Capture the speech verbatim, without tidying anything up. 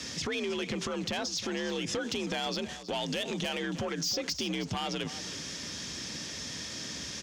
Three newly confirmed tests for nearly thirteen thousand, while Denton County reported sixty new positive